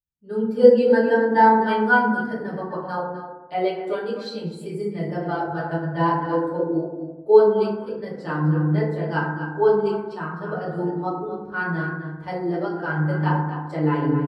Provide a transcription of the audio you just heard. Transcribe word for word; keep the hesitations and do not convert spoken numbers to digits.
ꯅꯨꯡꯊꯤꯜꯒꯤ ꯃꯇꯝꯗ ꯃꯩꯉꯥꯟ ꯃꯨꯠꯊꯠꯅꯕ ꯍꯣꯠꯅꯧ꯫ ꯏꯂꯦꯛꯇ꯭ꯔꯣꯅꯤꯛꯁꯤꯡ ꯁꯤꯖꯤꯟꯅꯗꯕ ꯃꯇꯝꯗ ꯂꯧꯊꯣꯛꯎ꯫ ꯀꯣꯟ ꯂꯤꯛ ꯈꯨꯠꯅ ꯆꯥꯝꯃꯨ ꯅꯠꯇ꯭ꯔꯒ ꯀꯣꯟ ꯂꯤꯛ ꯆꯥꯝꯅꯕ ꯑꯗꯨ ꯃꯄꯨꯡ ꯐꯥꯅ ꯊꯜꯂꯕ ꯀꯥꯟꯗꯇ ꯆꯂꯥꯏꯌꯨ꯫